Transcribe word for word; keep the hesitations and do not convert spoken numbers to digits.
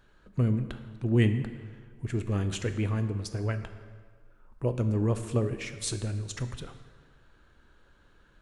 moment, the wind, which was blowing straight behind them as they went, brought them the rough flourish of Sir Daniel's trumpeter.